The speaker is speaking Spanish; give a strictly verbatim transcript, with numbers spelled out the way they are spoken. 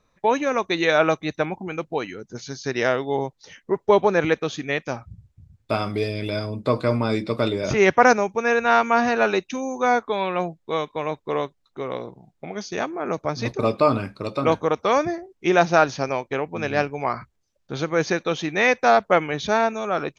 pollo a lo que, lle- a lo que estamos comiendo pollo. Entonces sería algo, puedo ponerle tocineta. También le da un toque ahumadito Sí, calidad. es para no poner nada más de la lechuga con los, con, con los, cro- cro- ¿cómo que se llama? Los Los pancitos, crotones, los crotones. crotones y la salsa. No, quiero ponerle Ujú. algo más. Entonces puede ser tocineta, parmesano, la lechuga.